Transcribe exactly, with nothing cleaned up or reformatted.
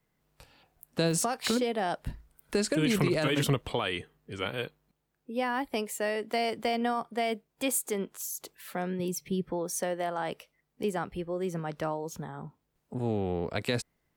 There's Fuck gonna, shit up. There's going to be the element... They just want to play, is that it? Yeah, I think so. They're, they're not... They're distanced from these people, so they're like, these aren't people, these are my dolls now. Oh, I guess